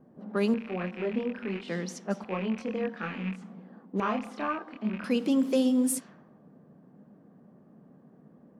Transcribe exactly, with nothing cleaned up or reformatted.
bring forth living creatures according to their kinds, livestock and creeping things,